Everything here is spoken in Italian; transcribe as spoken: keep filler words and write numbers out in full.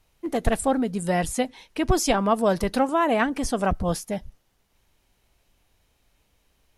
tre forme diverse che possiamo a volte trovare anche sovrapposte.